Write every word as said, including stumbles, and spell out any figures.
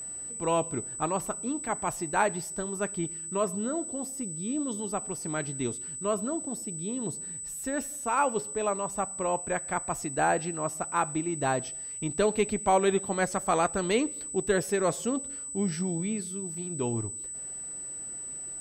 próprio, a nossa incapacidade, estamos aqui. Nós não conseguimos nos aproximar de Deus. Nós não conseguimos ser salvos pela nossa própria capacidade, nossa habilidade. Então, o que que Paulo ele começa a falar também? O terceiro assunto, o juízo vindouro.